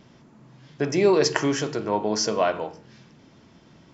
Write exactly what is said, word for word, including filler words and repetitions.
The deal is crucial to Noble's survival.